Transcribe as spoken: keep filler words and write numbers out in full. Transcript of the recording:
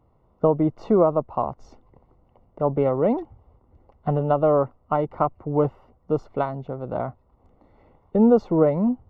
there'll be two other parts. There'll be a ring and another eye cup with this flange over there. In this ring,